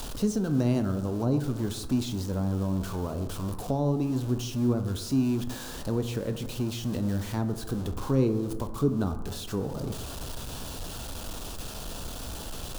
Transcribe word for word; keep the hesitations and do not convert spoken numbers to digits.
'Tis in a manner the life of your species that I am going to write, from the qualities which you have received, and which your education and your habits could deprave, but could not destroy.